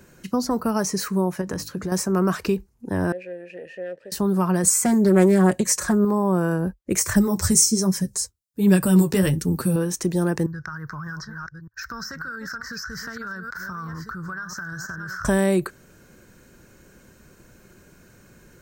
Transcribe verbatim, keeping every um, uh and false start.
Je pense encore assez souvent en fait à ce truc-là, ça m'a marqué. Euh, j'ai, j'ai l'impression de voir la scène de manière extrêmement, euh, extrêmement précise en fait. Il m'a quand même opéré, donc euh, c'était bien la peine de parler pour rien dire. Je pensais qu'une fois que ce serait fait, il y aurait, enfin, que voilà, ça, ça le ferait et que